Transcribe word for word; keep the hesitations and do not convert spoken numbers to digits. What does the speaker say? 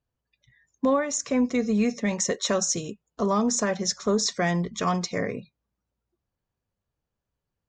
Morris came through the youth ranks at Chelsea, alongside his close friend John Terry.